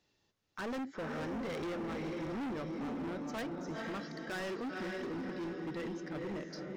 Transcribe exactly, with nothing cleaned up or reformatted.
Allen voran der ehemalige Juniorpartner zeigt sich machtgeil und möchte unbedingt wieder ins Kabinett.